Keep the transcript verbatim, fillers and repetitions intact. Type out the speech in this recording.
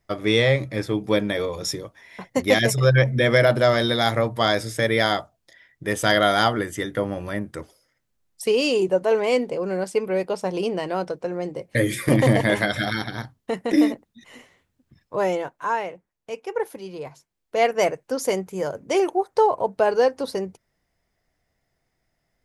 Bien, es un buen negocio. Ya eso de, de ver a través de la ropa, eso sería desagradable en cierto momento. Sí, totalmente. Uno no siempre ve cosas lindas, ¿no? Totalmente. Bueno, a ver, eh, ¿qué preferirías? ¿Perder tu sentido del gusto o perder tu sentido?